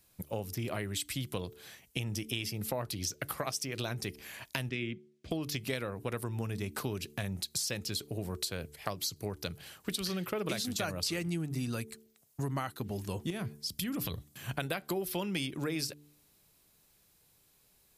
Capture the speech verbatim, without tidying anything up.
of the Irish people in the eighteen forties across the Atlantic, and they pulled together whatever money they could and sent it over to help support them, which was an incredible act of generosity. Isn't that genuinely, like, remarkable, though? Yeah, it's beautiful. And that GoFundMe raised